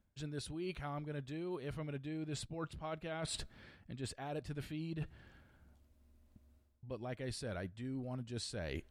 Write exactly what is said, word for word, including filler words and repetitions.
this week, how I'm going to do, if I'm going to do this sports podcast and just add it to the feed. But like I said, I do want to just say,